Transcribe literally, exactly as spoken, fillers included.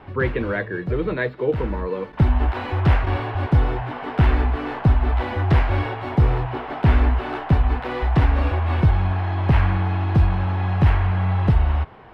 breaking records. It was a nice goal for Marlowe.